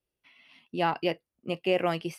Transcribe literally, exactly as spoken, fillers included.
Ja ja ja kerroinkin